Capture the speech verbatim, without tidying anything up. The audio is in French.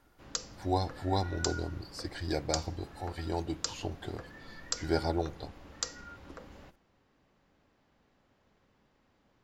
Vois, vois, mon bonhomme, s'écria Barbe en riant de tout son cœur, tu verras longtemps.